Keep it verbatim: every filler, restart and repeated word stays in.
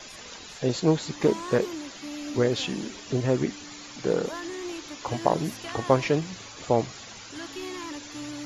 There is no secret that where she inherits the compound, compunction from